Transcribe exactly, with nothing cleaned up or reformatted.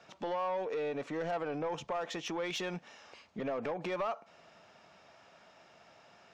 below, and if you're having a no spark situation, you know, don't give up.